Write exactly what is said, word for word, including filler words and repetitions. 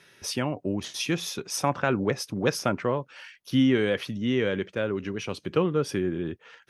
au C I U S Central West, West Central, qui est euh, affilié à l'hôpital au Jewish Hospital. Là, c'est